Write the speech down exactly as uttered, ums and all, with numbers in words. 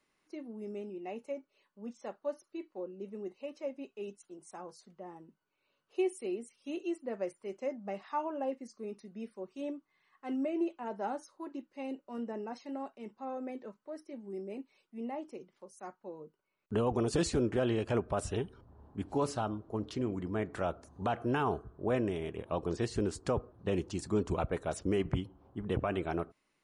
Women United, which supports people living with H I V AIDS in South Sudan. He says he is devastated by how life is going to be for him and many others who depend on the National Empowerment of Positive Women United for support. The organization really helped us eh? because I'm continuing with my drug. But now, when uh, the organization stops, then it is going to affect us, maybe, if the funding cannot.